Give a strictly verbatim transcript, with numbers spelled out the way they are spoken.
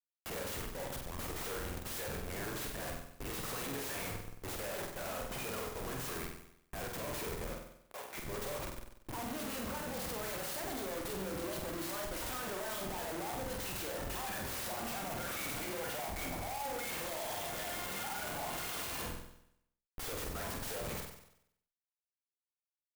Yes, for one hundred thirty-seven years, and his claim to fame is that uh, he and Oprah Winfrey had a talk show together. People are talking. I'll give the incredible story of a seven-year-old junior Gillespie whose life was turned around by the love of a teacher. Time on Channel thirteen, people are talking all week long. So from nineteen seventy.